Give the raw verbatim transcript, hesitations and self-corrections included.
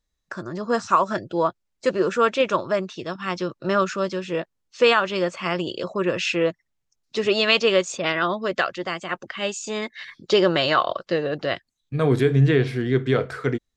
可能就会好很多。就比如说这种问题的话，就没有说就是非要这个彩礼，或者是就是因为这个钱，然后会导致大家不开心，这个没有。对对对。那我觉得您这是一个比较特例，